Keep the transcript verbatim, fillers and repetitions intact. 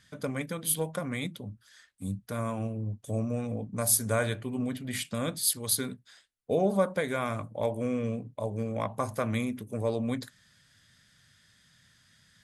também tem o deslocamento. Então, como na cidade é tudo muito distante, se você ou vai pegar algum, algum apartamento com valor muito